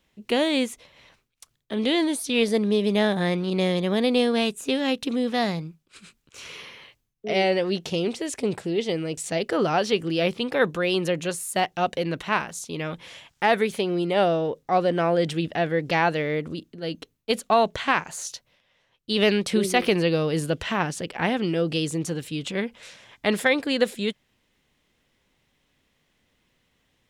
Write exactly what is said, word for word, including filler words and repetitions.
guys, I'm doing this series and moving on, you know, and I want to know why it's so hard to move on. And we came to this conclusion, like, psychologically, I think our brains are just set up in the past, you know. Everything we know, all the knowledge we've ever gathered, we like, it's all past. Even two mm-hmm. seconds ago is the past. Like, I have no gaze into the future. And frankly, the future